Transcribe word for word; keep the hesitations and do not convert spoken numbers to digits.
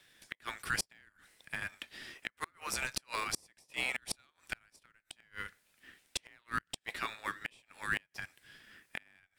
become Chris Dare. And it probably wasn't until I was sixteen or so that I started to tailor it to become more mission-oriented. And